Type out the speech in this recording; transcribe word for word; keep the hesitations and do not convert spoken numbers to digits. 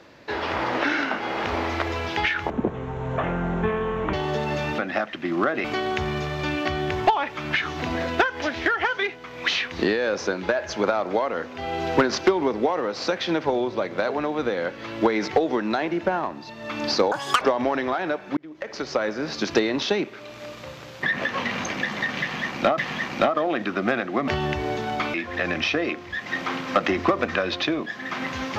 Have to be ready. Boy, that was sure heavy. Yes, and that's without water. When it's filled with water, a section of hose like that one over there weighs over ninety pounds. So, after our morning lineup, we do exercises to stay in shape. Not, not only do the men and women eat and in shape, but the equipment does too.